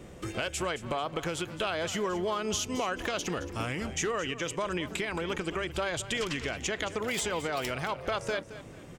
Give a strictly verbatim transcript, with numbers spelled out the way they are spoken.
That's right, Bob, because at Dias, you are one smart customer. I am? Sure, you just bought a new Camry. Look at the great Dias deal you got. Check out the resale value and how about that